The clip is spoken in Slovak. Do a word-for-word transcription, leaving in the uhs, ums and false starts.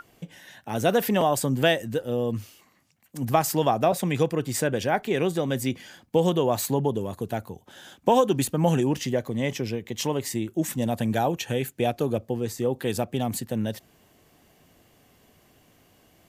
A zadefinoval som dve, d, uh, dva slova. Dal som ich oproti sebe, že aký je rozdiel medzi pohodou a slobodou ako takou. Pohodu by sme mohli určiť ako niečo, že keď človek si ufne na ten gauč, hej, v piatok a povie si, OK, zapínam si ten net.